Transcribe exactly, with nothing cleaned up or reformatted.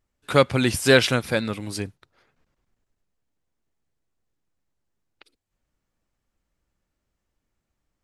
körperlich sehr schnell Veränderungen sehen.